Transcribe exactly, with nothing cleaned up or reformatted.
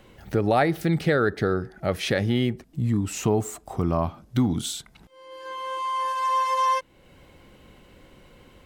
The life and character of Shahid Yusuf Kolah Duz.